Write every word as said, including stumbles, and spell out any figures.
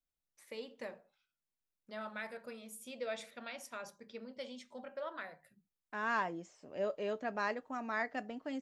feita, né, uma marca conhecida, eu acho que fica mais fácil, porque muita gente compra pela marca. Ah, isso. Eu, eu trabalho com a marca bem conhecida